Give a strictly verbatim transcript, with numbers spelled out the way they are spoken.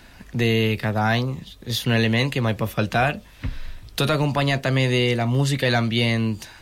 de cada any, és un element que mai pot faltar, tot acompanyat també de la música i l'ambient